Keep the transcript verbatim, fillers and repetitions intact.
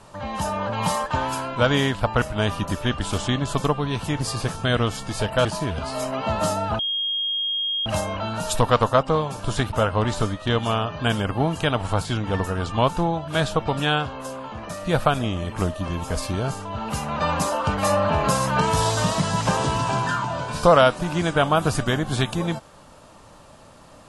Δηλαδή θα πρέπει να έχει τυφλή εμπιστοσύνη στον τρόπο διαχείρισης εκ μέρους της εκκλησίας. Στο κάτω-κάτω τους έχει παραχωρήσει το δικαίωμα να ενεργούν και να αποφασίζουν για λογαριασμό του μέσω από μια διαφανή εκλογική διαδικασία. Τώρα, τι γίνεται, Αμάντα, στην περίπτωση εκείνη